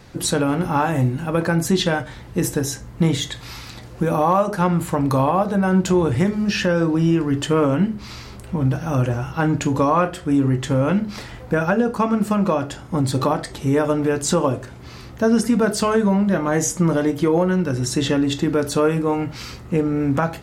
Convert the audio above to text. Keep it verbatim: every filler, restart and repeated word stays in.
Y ein, aber ganz sicher ist es nicht. We all come from God and unto Him shall we return. Und, oder unto God we return. Wir alle kommen von Gott und zu Gott kehren wir zurück. Das ist die Überzeugung der meisten Religionen, das ist sicherlich die Überzeugung im Bhakti